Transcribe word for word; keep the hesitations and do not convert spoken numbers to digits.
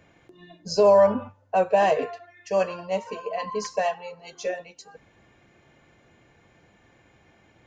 Zoram obeyed, joining Nephi and his family in their journey to the